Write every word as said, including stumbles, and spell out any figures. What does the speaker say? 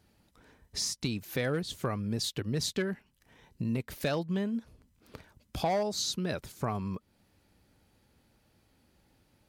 Steve Ferris from Mister Mister, Nick Feldman, Paul Smith from